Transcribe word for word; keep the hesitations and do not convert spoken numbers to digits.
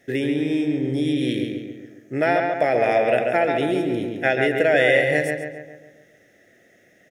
Line. Na palavra Aline, a letra E